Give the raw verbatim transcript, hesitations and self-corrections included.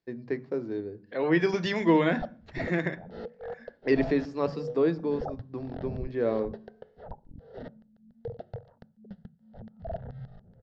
Ele não tem o que fazer, velho. É o ídolo de um gol, né? Ele fez os nossos dois gols do, do, do Mundial.